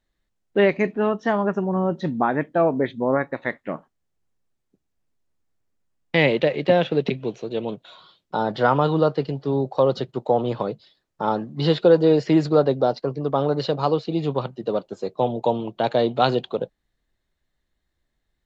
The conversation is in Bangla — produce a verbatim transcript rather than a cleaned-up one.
তো এক্ষেত্রে হচ্ছে আমার কাছে মনে হচ্ছে বাজেটটাও বেশ বড় একটা ফ্যাক্টর। হ্যাঁ, এটা এটা আসলে ঠিক বলছো। যেমন ড্রামা গুলাতে কিন্তু খরচ একটু কমই হয়। আর বিশেষ করে যে সিরিজ গুলা দেখবে, আজকাল কিন্তু বাংলাদেশে ভালো সিরিজ উপহার দিতে পারতেছে কম কম টাকায় বাজেট করে।